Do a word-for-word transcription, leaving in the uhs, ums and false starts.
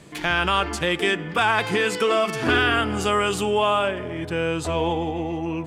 Cannot take it back, his gloved hands are as white as old